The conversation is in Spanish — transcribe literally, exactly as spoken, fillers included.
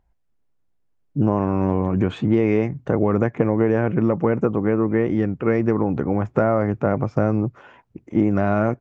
No, no, no, no, yo sí llegué. ¿Te acuerdas que no querías abrir la puerta? Toqué, toqué y entré y te pregunté cómo estabas, qué estaba pasando. Y nada,